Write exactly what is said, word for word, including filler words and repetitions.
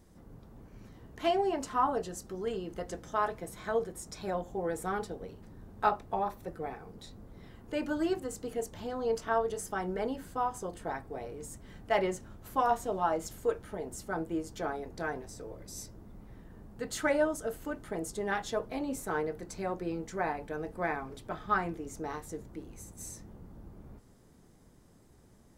Paleontologists believe that Diplodocus held its tail horizontally, up off the ground. They believe this because paleontologists find many fossil trackways, that is, fossilized footprints from these giant dinosaurs. The trails of footprints do not show any sign of the tail being dragged on the ground behind these massive beasts.